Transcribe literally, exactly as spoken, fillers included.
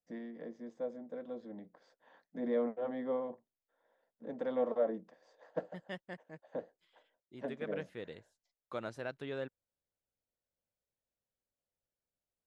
Sí, ahí sí estás entre los únicos. Diría un amigo, entre los raritos. ¿Y tú qué Mentiras. prefieres? ¿Conocer a tu yo del